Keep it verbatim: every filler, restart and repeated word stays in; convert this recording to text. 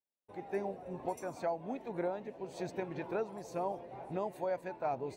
que tem um, um potencial muito grande, para o sistema de transmissão não foi afetado.